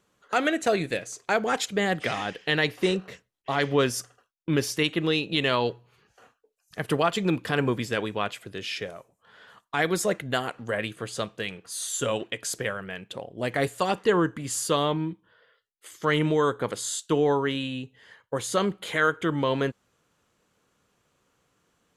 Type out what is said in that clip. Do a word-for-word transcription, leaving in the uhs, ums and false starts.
I'm going to tell you this. I watched Mad God, and I think I was mistakenly, you know, after watching the kind of movies that we watch for this show, I was like not ready for something so experimental. Like I thought there would be some framework of a story or some character moment